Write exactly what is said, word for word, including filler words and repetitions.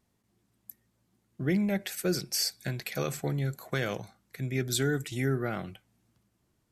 Ring-necked pheasants and California quail can be observed year-round.